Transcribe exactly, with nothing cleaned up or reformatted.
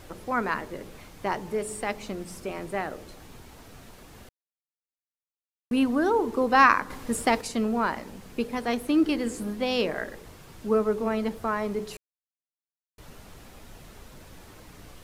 formatted that this section stands out. We will go back to section one because I think it is there where we're going to find the truth.